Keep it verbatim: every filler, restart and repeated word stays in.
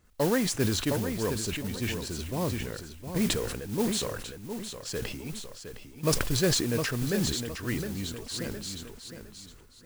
A race that has given the world such musicians as Wagner, Beethoven, and Mozart, said he, must possess in a tremendous degree the musical sense.